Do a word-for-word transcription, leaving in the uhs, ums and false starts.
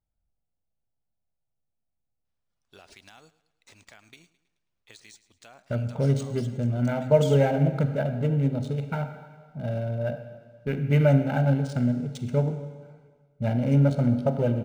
La final, en canvi, es disputa طب كويس جدا. انا برضو يعني ممكن تقدم لي نصيحة آه، بما ان انا لسه ما لقيتش شغل، يعني ايه مثلا الخطوة اللي